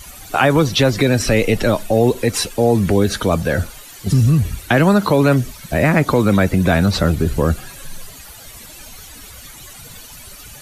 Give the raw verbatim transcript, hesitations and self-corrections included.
I was just gonna say it. Uh, all it's old boys club there. Mm-hmm. I don't want to call them. Yeah, I called them. I think dinosaurs before.